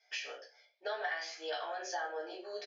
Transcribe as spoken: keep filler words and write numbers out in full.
شد. نام اصلی آن زمانی بود